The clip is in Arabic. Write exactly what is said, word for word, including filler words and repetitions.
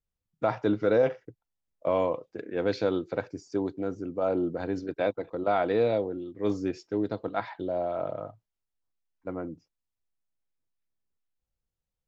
تحت الفراخ. اه يا باشا، الفراخ تستوي، تنزل بقى البهاريز بتاعتك كلها عليها، والرز يستوي، تاكل احلى لمندي.